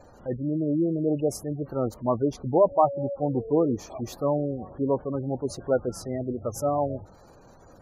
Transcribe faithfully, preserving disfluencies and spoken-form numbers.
é diminuir o número de acidentes de trânsito, uma vez que boa parte dos condutores estão pilotando as motocicletas sem habilitação,